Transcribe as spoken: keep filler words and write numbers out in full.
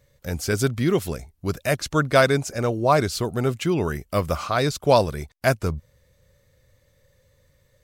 and says it beautifully with expert guidance and a wide assortment of jewelry of the highest quality at the